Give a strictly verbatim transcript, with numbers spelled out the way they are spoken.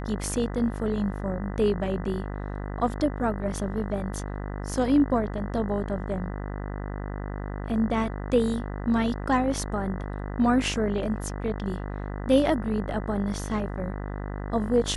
keep Satan fully informed day by day of the progress of events so important to both of them, and that they might correspond more surely and secretly, they agreed upon a cipher, of which